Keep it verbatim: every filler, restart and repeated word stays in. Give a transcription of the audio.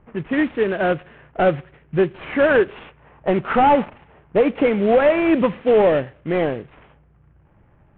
institution of, of the church and Christ, they came way before marriage.